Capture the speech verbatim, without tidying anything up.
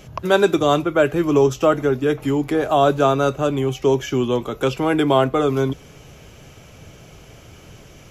मैंने दुकान पे बैठे ही व्लॉग स्टार्ट कर दिया क्योंकि आज जाना था न्यू स्टॉक शूजों का। कस्टमर डिमांड पर हमने